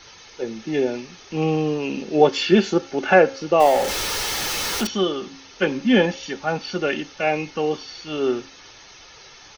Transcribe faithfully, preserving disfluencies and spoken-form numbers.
本地人，嗯，我其实不太知道，就是本地人喜欢吃的，一般都是